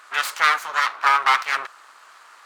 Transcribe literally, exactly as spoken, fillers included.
Just cancel that, going back in.